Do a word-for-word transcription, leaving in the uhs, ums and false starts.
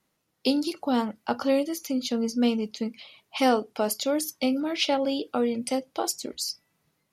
In Yiquan, a clear distinction is made between held postures and martially oriented postures.